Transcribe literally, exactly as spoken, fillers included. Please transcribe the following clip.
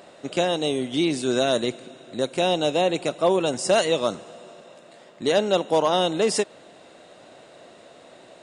كان يجيز ذلك لكان ذلك قولا سائغا، لأن القرآن ليس